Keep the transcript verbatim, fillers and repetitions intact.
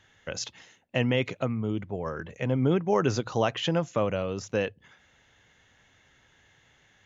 and make a mood board. And a mood board is a collection of photos that